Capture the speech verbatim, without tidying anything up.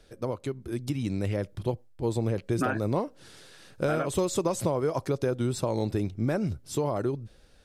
Da var ikke grinene helt på topp og sånn helt i stand ennå. Uh, så, så da snar vi jo akkurat det du sa noen ting. Men så er det jo